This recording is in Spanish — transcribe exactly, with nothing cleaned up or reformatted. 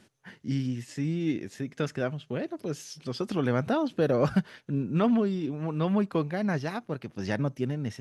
Y sí, sí, todos quedamos, bueno, pues nosotros levantamos, pero no muy, no muy con ganas ya, porque pues ya no tienen necesidad